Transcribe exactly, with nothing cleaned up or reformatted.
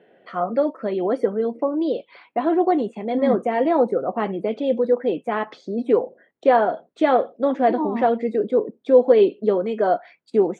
糖都可以，我喜欢用蜂蜜。然后如果你前面没有加料酒的话，嗯、你在这一步就可以加啤酒，这样这样弄出来的红烧汁就、哦、就就会有那个酒